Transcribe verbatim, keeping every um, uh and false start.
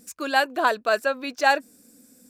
स्कुलांत घालपाचो विचार